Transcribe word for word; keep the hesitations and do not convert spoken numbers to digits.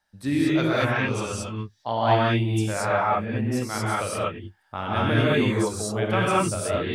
do evangelism, I need to have an intimate study. And many of you, we've done some study.